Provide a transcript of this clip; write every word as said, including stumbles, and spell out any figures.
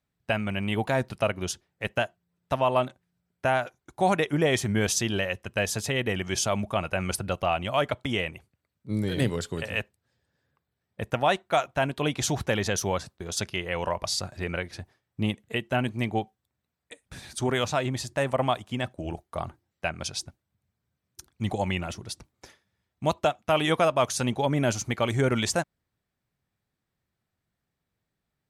tämmöinen niinku käyttötarkoitus, että tavallaan tämä kohdeyleisö myös sille, että tässä C D-levyssä on mukana tämmöistä dataa, niin on aika pieni. Niin, niin voisi kuvitella. Et, että vaikka tämä nyt olikin suhteellisen suosittu jossakin Euroopassa esimerkiksi, niin ei tämä nyt niinku, suuri osa ihmisistä ei varmaan ikinä kuullutkaan tämmöisestä niinku ominaisuudesta. Mutta tämä oli joka tapauksessa niinku ominaisuus, mikä oli hyödyllistä